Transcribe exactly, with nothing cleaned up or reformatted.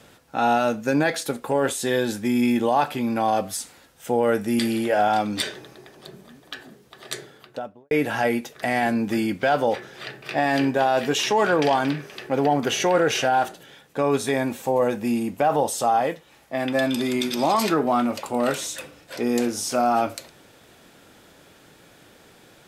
Uh, the next, of course, is the locking knobs for the, um, the blade height and the bevel. And uh, the shorter one, or the one with the shorter shaft, goes in for the bevel side. And then the longer one, of course, is uh,